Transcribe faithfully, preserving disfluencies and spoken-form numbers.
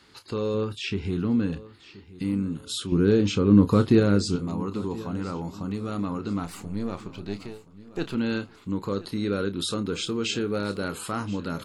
تا چهلم این سوره انشاءالله نکاتی از موارد روحانی، روانخوانی و موارد مفهومی وقف ابتدایی که بتونه نکاتی برای دوستان داشته باشه و در فهم و در